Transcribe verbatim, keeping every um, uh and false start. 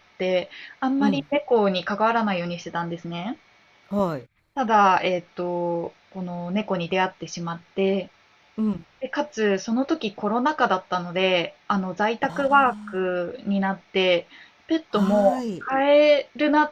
て、あんまりうん。猫に関わらないようにしてたんですね。はい。ただ、えっと、この猫に出会ってしまって、うん。で、かつ、その時コロナ禍だったので、あの、在宅ワーあクになって、ペットあ、もはい。飼えるなっ